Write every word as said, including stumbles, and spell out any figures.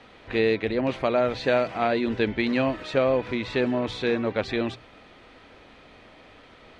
Que queríamos falar xa hai un tempiño, xa o fixemos en ocasións